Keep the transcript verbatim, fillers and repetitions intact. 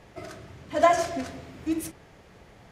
正しく美しく